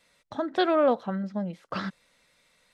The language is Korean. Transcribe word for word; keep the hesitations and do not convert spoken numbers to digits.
컨트롤러 감성이 있을 것 같